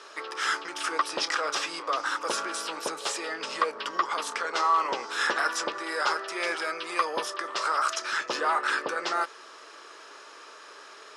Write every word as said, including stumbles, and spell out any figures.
Mit vierzig Grad Fieber, was willst du uns erzählen hier? Du hast keine Ahnung. R Z D hat dir dein Virus gebracht. Ja, danach